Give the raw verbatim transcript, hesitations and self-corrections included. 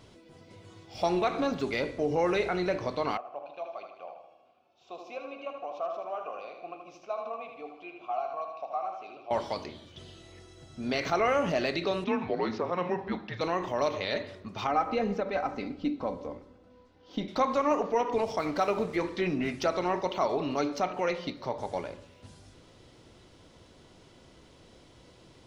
সংবাদমেল যোগে পোহৰলৈ আনিলে ঘটনাৰ প্ৰকৃত সত্য। ছ'চিয়েল মিডিয়াত প্ৰচাৰ চলোৱাৰ দৰে কোনো ইছলামধৰ্মী ব্যক্তিৰ ভাড়াঘৰত থকা নাছিল হৰ্ষদী। মেঘালয়ৰ হেলেডিগঞ্জৰ মলৈ চাহা নামৰ ব্যক্তিজনৰ ঘৰতহে ভাড়াতীয়া হিচাপে আছিল শিক্ষকজন। শিক্ষকজনৰ ওপৰত কোনো সংখ্যালঘু ব্যক্তিৰ নিৰ্যাতনৰ কথাও নস্যাৎ কৰে শিক্ষকসকলে।